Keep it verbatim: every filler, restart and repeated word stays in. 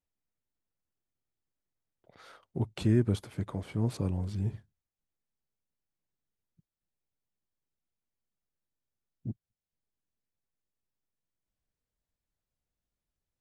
Ok, bah, je te fais confiance, allons-y.